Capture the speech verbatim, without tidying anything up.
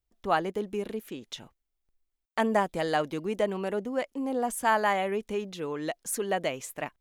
attuale del birrificio. Andate all'audioguida numero due nella sala Heritage Hall sulla destra.